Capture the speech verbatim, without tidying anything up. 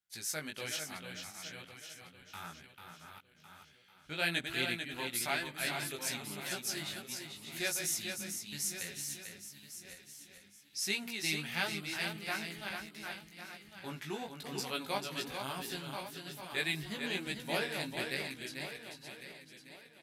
sei mit euch allen. Amen. Hört eine Predigt über Psalm hundertsiebenundvierzig, Verse sieben bis elf. Singt dem Herrn ein Danklied und lobt unseren Gott mit Harfen, der den Himmel mit Wolken bedeckt